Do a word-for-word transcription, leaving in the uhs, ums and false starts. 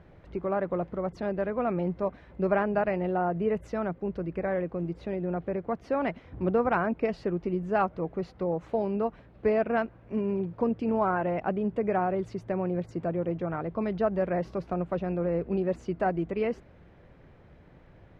in particolare con l'approvazione del regolamento, dovrà andare nella direzione appunto di creare le condizioni di una perequazione, ma dovrà anche essere utilizzato questo fondo per mh, continuare ad integrare il sistema universitario regionale, come già del resto stanno facendo le università di Trieste.